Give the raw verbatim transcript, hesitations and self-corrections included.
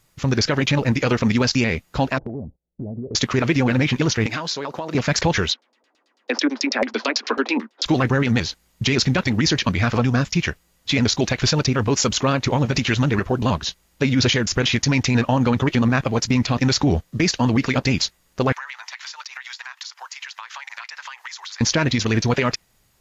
from the Discovery Channel and the other from the U S D A, called At the Rim. The idea is to create a video animation illustrating how soil quality affects cultures. And student C tags the sites for her team. School librarian Miz J is conducting research on behalf of a new math teacher. She and the school tech facilitator both subscribe to all of the teacher's Monday report blogs. They use a shared spreadsheet to maintain an ongoing curriculum map of what's being taught in the school, based on the weekly updates. The librarian and tech facilitator use the map to support teachers by finding and identifying resources and strategies related to what they are